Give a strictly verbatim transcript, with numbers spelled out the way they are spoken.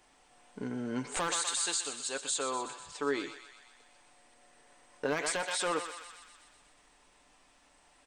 Mm, First Systems, Episode three. The next episode of